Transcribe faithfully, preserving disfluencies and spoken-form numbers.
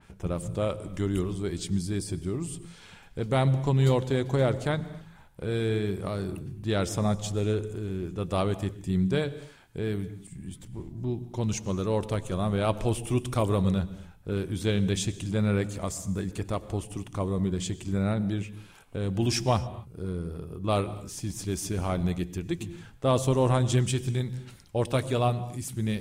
tarafta görüyoruz ve içimizde hissediyoruz. Ben bu konuyu ortaya koyarken diğer sanatçıları da davet ettiğimde işte bu konuşmaları ortak yalan veya post-truth kavramını üzerinde şekillenerek, aslında ilk etap post-truth kavramıyla şekillenen bir buluşmalar silsilesi haline getirdik. Daha sonra Orhan Cemşeti'nin Ortak Yalan ismini